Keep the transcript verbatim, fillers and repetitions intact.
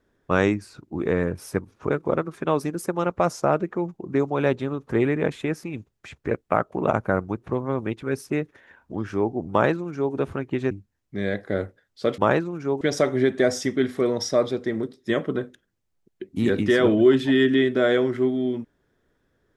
Mas o- é, se- foi agora no finalzinho da semana passada que eu dei uma olhadinha no trailer e achei assim espetacular, cara. Muito provavelmente vai ser um jogo, mais um jogo da franquia G T A, É, cara. Só de mais um jogo. pensar que o G T A V ele foi lançado já tem muito tempo, né? E E até isso é muito hoje bom. ele ainda é um jogo